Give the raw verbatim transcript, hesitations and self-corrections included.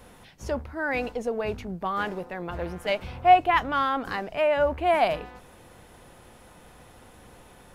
So purring is a way to bond with their mothers and say, hey cat mom, I'm A-okay.